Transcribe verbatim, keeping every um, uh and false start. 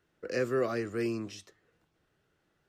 Wherever I ranged.